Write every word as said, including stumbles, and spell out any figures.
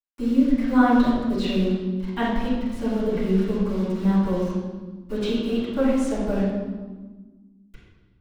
The youth climbed up the tree and picked some of the beautiful golden apples, which he ate for his supper.